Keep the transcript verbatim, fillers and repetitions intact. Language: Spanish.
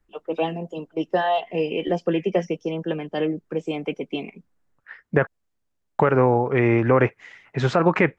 lo que realmente implica eh, las políticas que quiere implementar el presidente que tienen. De acuerdo, eh, Lore. Eso es algo que